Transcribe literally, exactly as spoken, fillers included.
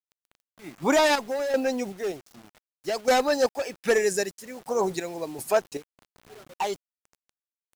buriya yagoye yamenye ubwenge yagoye yabonye ko iperereza rikiri gukora kugira ngo bamufate